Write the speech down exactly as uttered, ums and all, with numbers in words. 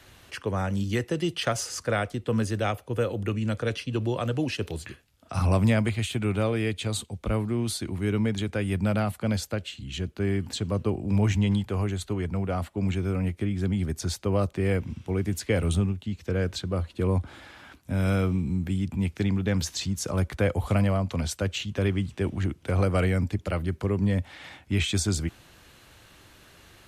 očkování. Je tedy čas zkrátit to mezidávkové období na kratší dobu, anebo už je pozdě? A hlavně, abych ještě dodal, je čas opravdu si uvědomit, že ta jedna dávka nestačí, že ty třeba to umožnění toho, že s tou jednou dávkou můžete do některých zemí vycestovat, je politické rozhodnutí, které třeba chtělo vyjít některým lidem vstříc, ale k té ochraně vám to nestačí. Tady vidíte už téhle varianty pravděpodobně ještě se zvyší.